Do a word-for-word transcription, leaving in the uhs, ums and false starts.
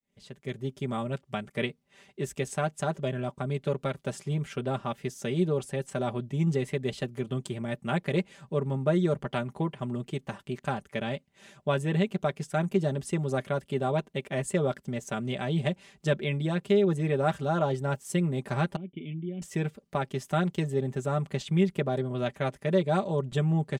दहशतगर्दी की मावनत बंद करे। इसके साथ साथ बैनुल अक़वामी तौर पर तस्लीम शुदा हाफिज सईद और सैयद सलाहुद्दीन जैसे दहशतगर्दों की हिमायत ना करे और मुंबई और पठानकोट हमलों की तहकीकात कराए। वाज़ेह है कि पाकिस्तान की जानिब से मुज़ाकरात की दावत एक ऐसे वक्त में सामने आई है जब इंडिया के वज़ीर दाखिला राजनाथ सिंह ने कहा था कि इंडिया सिर्फ पाकिस्तान के ज़ेर इंतज़ाम कश्मीर के बारे में मुज़ाकरात करेगा और जम्मू